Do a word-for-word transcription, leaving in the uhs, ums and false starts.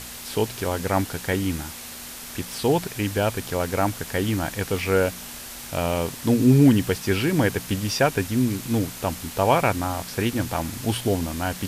пятьсот килограмм кокаина. пятьсот, ребята, килограмм кокаина. Это же, э, ну, уму непостижимо. Это пятьдесят один, ну, там, товара на, в среднем, там, условно, на